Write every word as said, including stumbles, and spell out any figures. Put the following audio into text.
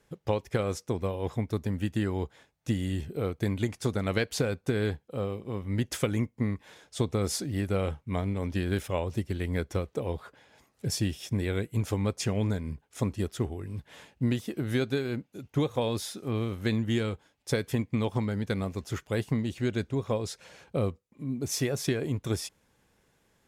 Podcast oder auch unter dem Video die äh, den Link zu deiner Webseite äh, mit verlinken, sodass jeder Mann und jede Frau die Gelegenheit hat, auch sich nähere Informationen von dir zu holen. Mich würde durchaus, äh, wenn wir Zeit finden, noch einmal miteinander zu sprechen, mich würde durchaus äh, sehr, sehr interessieren,